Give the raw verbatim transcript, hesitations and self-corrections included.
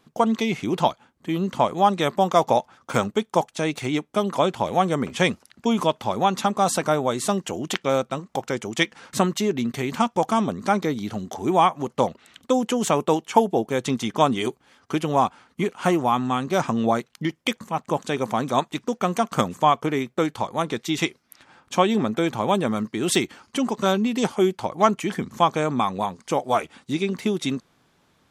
軍機擾台，斷台灣嘅邦交國，強迫國際企業更改台灣嘅名稱，杯葛台灣參加世界衛生組織嘅等國際組織，甚至連其他國家民間嘅兒童繪畫活動都遭受到粗暴嘅政治干擾。佢仲話，越係橫蠻嘅行為，越激發國際嘅反感，亦都更加強化佢哋對台灣嘅支持。蔡英文對台灣人民表示，中國嘅呢啲去台灣主權化嘅蠻橫作為，已經挑戰